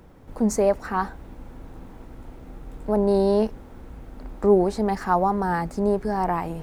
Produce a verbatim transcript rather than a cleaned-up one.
คุณเซฟคะวันนี้รู้ใช่ไหมคะว่ามาที่นี่เพื่ออะไร